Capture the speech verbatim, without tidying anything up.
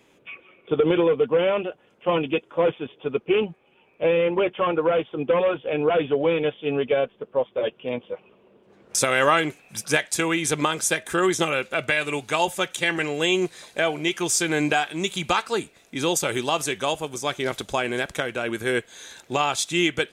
to the middle of the ground, trying to get closest to the pin. And we're trying to raise some dollars and raise awareness in regards to prostate cancer. So our own Zach Tui's amongst that crew. He's not a, a bad little golfer. Cameron Ling, Al Nicholson and uh, Nikki Buckley is also, who loves her golf. I was lucky enough to play in an APCO day with her last year. But